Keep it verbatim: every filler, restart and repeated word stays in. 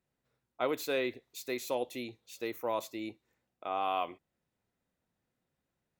I would say stay salty, stay frosty. Um,